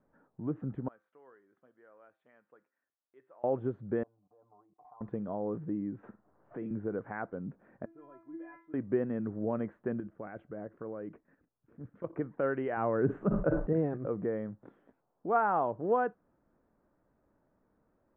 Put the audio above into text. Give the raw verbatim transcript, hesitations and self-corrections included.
listen to my story. This might be our last chance. Like, it's all just been them recounting all of these things that have happened. And so, like, we've actually been in one extended flashback for, like, fucking thirty hours Damn. of game. Wow, what?